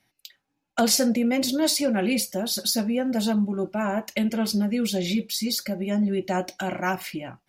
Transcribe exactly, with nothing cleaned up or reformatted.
Els sentiments nacionalistes s'havien desenvolupat entre els nadius egipcis que havien lluitat a Ràfia.